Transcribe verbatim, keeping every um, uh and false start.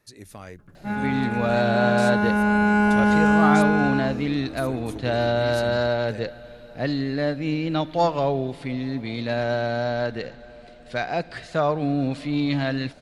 بالواد وفرعون ذي الأوتاد الذين طغوا في البلاد فأكثروا فيها الفساد